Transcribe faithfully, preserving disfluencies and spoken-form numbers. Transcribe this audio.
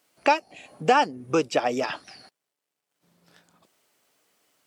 dan berjaya.